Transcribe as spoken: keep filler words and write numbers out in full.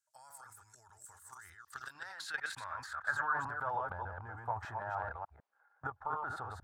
Offering the portal for free for the next six months as we're in development of new functionality. The purpose of